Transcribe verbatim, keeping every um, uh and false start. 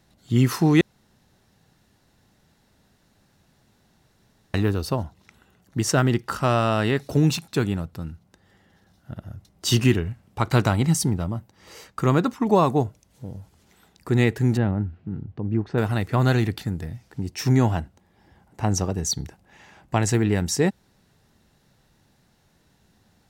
이후에 알려져서 미스 아메리카의 공식적인 어떤 직위를 박탈당하긴 했습니다만 그럼에도 불구하고 그녀의 등장은 또 미국 사회 하나의 변화를 일으키는데 굉장히 중요한 단서가 됐습니다. 바네사 윌리엄스의